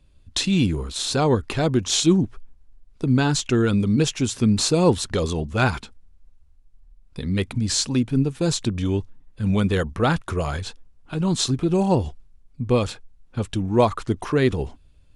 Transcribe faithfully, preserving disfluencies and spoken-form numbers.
Tea or sour cabbage soup. The master and the mistress themselves guzzle that. They make me sleep in the vestibule, and when their brat cries, I don't sleep at all, but have to rock the cradle.